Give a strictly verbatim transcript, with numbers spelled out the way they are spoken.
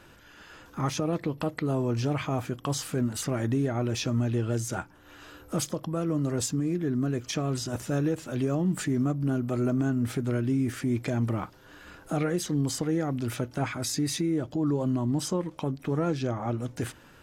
عشرات القتلى والجرحى في قصف إسرائيلي على شمال غزة. استقبال رسمي للملك تشارلز الثالث اليوم في مبنى البرلمان الفيدرالي في كامبرا. الرئيس المصري عبد الفتاح السيسي يقول أن مصر قد تراجع الاتفاق